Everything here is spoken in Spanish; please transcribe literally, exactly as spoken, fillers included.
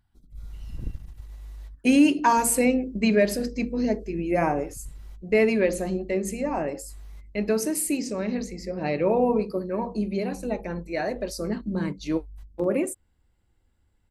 y hacen diversos tipos de actividades de diversas intensidades. Entonces, sí, son ejercicios aeróbicos, ¿no? Y vieras la cantidad de personas mayores